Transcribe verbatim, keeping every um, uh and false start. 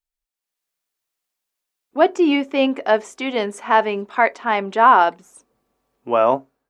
What do you think of students having part-time jobs? Well,